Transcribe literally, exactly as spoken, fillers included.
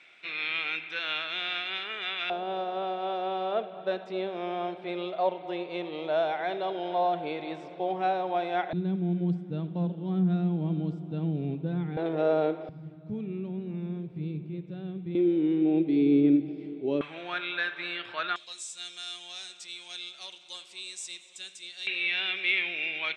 دابة في الأرض إلا على الله رزقها ويعلم مستقرها ومستودعها كل في كتاب مبين. وهو الذي خلق السماوات والأرض في ستة أيام